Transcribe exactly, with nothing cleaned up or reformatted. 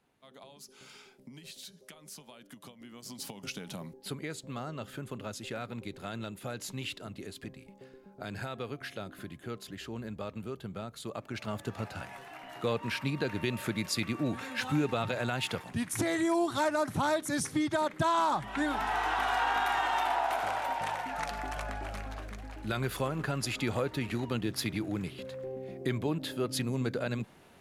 aus nicht ganz so weit gekommen, wie wir es uns vorgestellt haben. Zum ersten Mal nach fünfunddreißig Jahren geht Rheinland-Pfalz nicht an die S P D. Ein herber Rückschlag für die kürzlich schon in Baden-Württemberg so abgestrafte Partei. Gordon Schnieder gewinnt für die C D U. Spürbare Erleichterung. Die C D U Rheinland-Pfalz ist wieder da! Lange freuen kann sich die heute jubelnde C D U nicht. Im Bund wird sie nun mit einem